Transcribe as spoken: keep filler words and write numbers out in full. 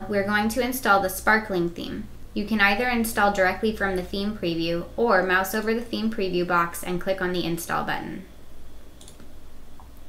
we're going to install the sparkling theme. You can either install directly from the theme preview or mouse over the theme preview box and click on the install button.